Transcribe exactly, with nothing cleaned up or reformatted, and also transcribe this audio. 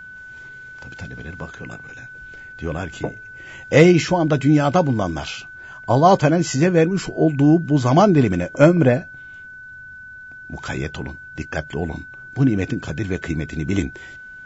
Tabii talebeleri bakıyorlar böyle. Diyorlar ki ey şu anda dünyada bulunanlar, Allah-u Teala'nın size vermiş olduğu bu zaman dilimine, ömre mukayyet olun, dikkatli olun. Bu nimetin kadir ve kıymetini bilin.